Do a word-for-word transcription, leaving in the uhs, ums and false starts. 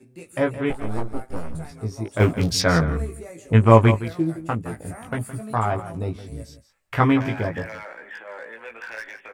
Every Olympic Games is the opening ceremony, involving two hundred twenty-five nations coming together